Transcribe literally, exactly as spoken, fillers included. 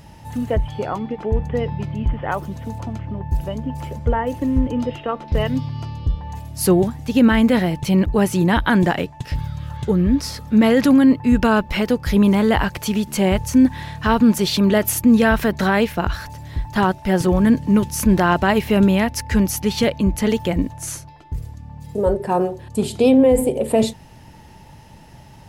Zusätzliche Angebote wie dieses auch in Zukunft notwendig bleiben in der Stadt Bern. So die Gemeinderätin Ursina Anderegg. Und Meldungen über pädokriminelle Aktivitäten haben sich im letzten Jahr verdreifacht. Tatpersonen nutzen dabei vermehrt künstliche Intelligenz. Man kann die Stimme feststellen.